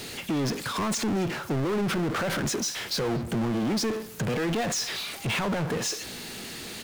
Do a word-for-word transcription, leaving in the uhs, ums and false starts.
is constantly learning from your preferences. So the more you use it, the better it gets. And how about this?